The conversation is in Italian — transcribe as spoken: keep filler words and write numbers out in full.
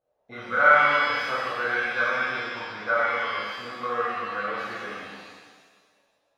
Il brano è stato periodicamente pubblicato come singolo in numerosi release.